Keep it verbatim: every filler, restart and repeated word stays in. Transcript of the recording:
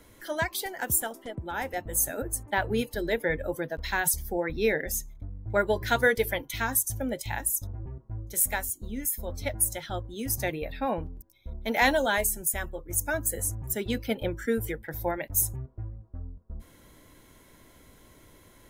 collection of Self-Pip Live episodes that we've delivered over the past four years, where we'll cover different tasks from the test, discuss useful tips to help you study at home, and analyze some sample responses so you can improve your performance.